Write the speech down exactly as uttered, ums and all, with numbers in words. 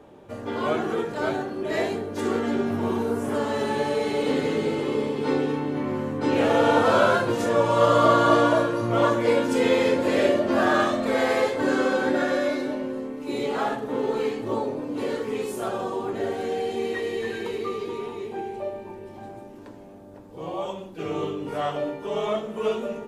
Con tưởng rằng con vững